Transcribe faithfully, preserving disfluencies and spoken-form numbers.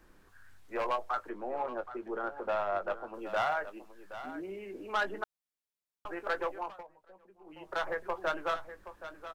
violar o patrimônio, a segurança da, da comunidade, e imaginar para de alguma forma contribuir para a ressocialização.